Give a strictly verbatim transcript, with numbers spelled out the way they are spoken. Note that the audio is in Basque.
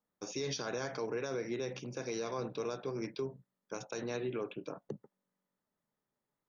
Hazien sareak aurrera begira ekintza gehiago antolatuak ditu gaztainari lotuta.